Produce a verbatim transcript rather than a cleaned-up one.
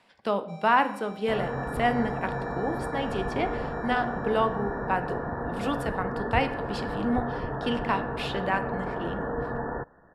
To bardzo wiele cennych artykułów znajdziecie na blogu Badoo. Wrzucę Wam tutaj w opisie filmu kilka przydatnych linków.